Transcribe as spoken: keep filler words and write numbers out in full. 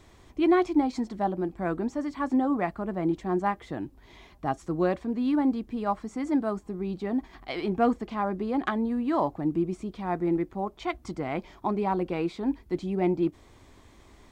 The United Nations Development Programme says it has no record of any transaction. That's the word from the U N D P offices in both the region, in both the Caribbean and New York, when B B C Caribbean Report checked today on the allegation that U N D P